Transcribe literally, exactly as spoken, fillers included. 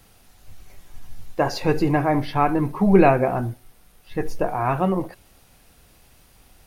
Das hört sich nach einem Schaden im Kugellager an, schätzte Aaron und